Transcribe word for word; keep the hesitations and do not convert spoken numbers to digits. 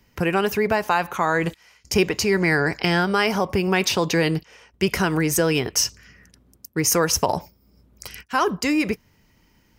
Put it on a three by five card, tape it to your mirror. Am I helping my children become resilient, resourceful? How do you be-